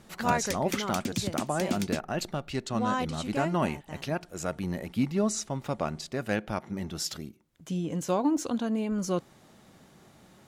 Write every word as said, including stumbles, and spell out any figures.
Kreislauf startet dabei an der Altpapiertonne immer wieder neu, erklärt Sabine Ägidius vom Verband der Wellpappenindustrie. Die Entsorgungsunternehmen sortieren